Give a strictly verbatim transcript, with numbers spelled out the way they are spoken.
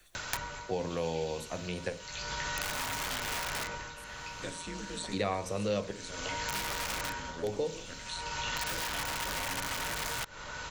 por los administradores. Ir avanzando de a poco.